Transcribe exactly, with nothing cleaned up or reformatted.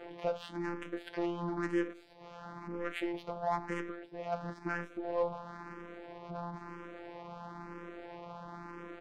touch the to the screen with it, or change the wallpapers. They have this nice glow.